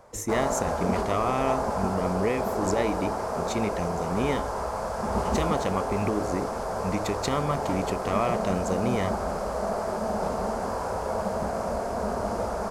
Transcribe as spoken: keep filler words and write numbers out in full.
Siasa kimetawala muda mrefu zaidi nchini Tanzania? Chama cha Mapinduzi ndicho chama kilichotawala Tanzania